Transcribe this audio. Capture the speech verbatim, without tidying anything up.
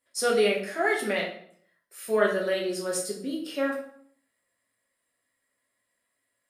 So the encouragement for the ladies was to be careful